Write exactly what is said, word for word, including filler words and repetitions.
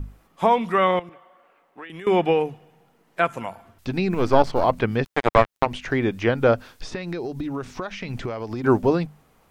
homegrown, renewable ethanol. Dineen was also optimistic about Trump's trade agenda, saying it will be refreshing to have a leader willing